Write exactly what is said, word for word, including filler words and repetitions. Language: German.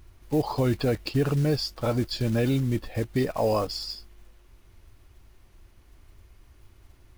Bocholter Kirmes traditionell mit Happy Hours.